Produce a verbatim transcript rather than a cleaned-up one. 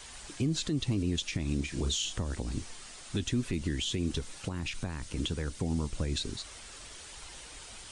Instantaneous change was startling. The two figures seemed to flash back into their former places.